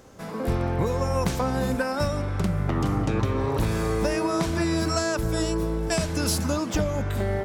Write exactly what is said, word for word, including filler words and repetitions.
We'll all find out. They will be laughing at this little joke.